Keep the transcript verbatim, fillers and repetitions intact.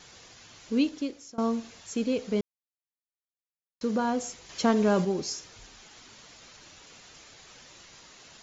Wicked Song Sidik bin Subhas Chandra Bose.